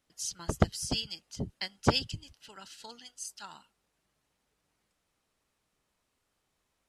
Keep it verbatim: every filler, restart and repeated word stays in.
The birds must have seen it and taken it for a falling star.